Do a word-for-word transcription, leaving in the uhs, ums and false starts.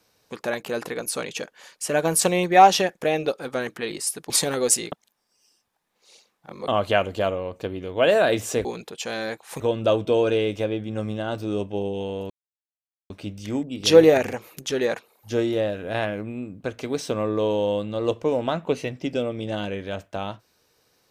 ascoltare anche le altre canzoni, cioè se la canzone mi piace prendo e va nel playlist, funziona così. No, chiaro, chiaro, ho capito. Qual era il secondo, cioè, secondo autore che avevi nominato dopo Kid Yugi? Geolier, Geolier. Geolier, eh, perché questo non l'ho non l'ho proprio manco sentito nominare in realtà.